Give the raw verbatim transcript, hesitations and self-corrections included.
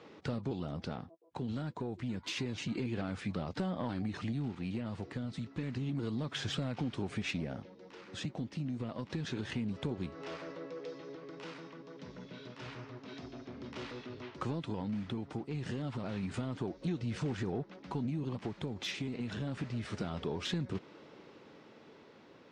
tabulata, con la copia cerci era affidata ai migliori avvocati per dirimere l'accessa controversia. Si continua a tessere genitori. Quattro anni dopo era arrivato il divorzio, con il rapporto che era diventato sempre